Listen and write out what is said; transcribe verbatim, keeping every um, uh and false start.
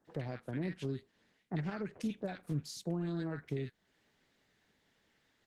to have financially, and how to keep that from spoiling our kids.